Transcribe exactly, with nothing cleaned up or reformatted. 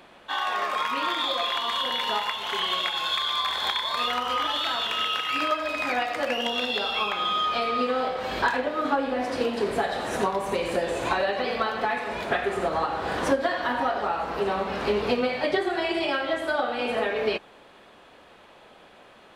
really did an awesome job today. You know, because um, you are in character the moment you're on. And you know, I don't know how you guys change in such small spaces. I bet you guys practice it a lot. So that I thought, wow, you know, it, it, it's just amazing. I'm just so amazed at everything.